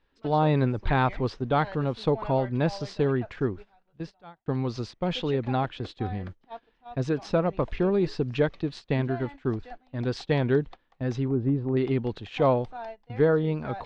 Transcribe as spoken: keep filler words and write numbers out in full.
lion in the path was the doctrine of so-called necessary truth. This doctrine was especially obnoxious to him, as it set up a purely subjective standard of truth, and a standard, as he was easily able to show, varying according